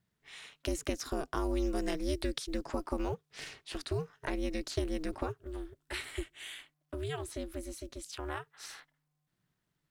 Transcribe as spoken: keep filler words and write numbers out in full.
Qu'est-ce qu'être un ou une bonne alliée? De qui, de quoi, comment? Surtout, allié de qui, allié de quoi? Bon. Oui, on s'est posé ces questions-là.